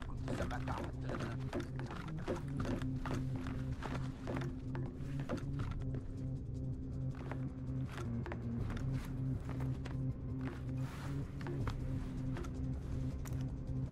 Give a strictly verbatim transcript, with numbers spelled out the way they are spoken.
Ça va carte.